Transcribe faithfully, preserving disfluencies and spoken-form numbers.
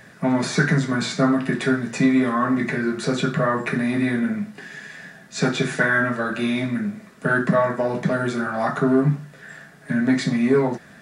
Almost sickens my stomach to turn the T V on because I'm such a proud Canadian and such a fan of our game and very proud of all the players in our locker room, and it makes me ill.